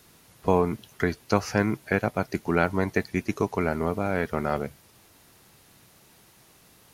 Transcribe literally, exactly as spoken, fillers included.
Von Richthofen era particularmente crítico con la nueva aeronave.